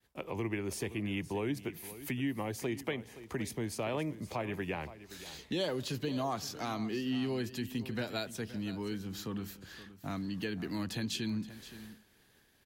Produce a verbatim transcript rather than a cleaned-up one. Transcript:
a little bit of the second year blues, but for you mostly it's been pretty smooth sailing and played every game. Yeah, which has been nice. Um, you always do think about that second year blues of sort of um, you get a bit more attention